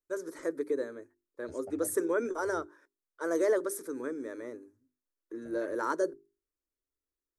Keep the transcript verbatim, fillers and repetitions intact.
ناس بتحب كده يا مان، فاهم قصدي؟ بس استحاله. المهم انا انا جاي لك بس في المهم يا مان. ال- تمام. العدد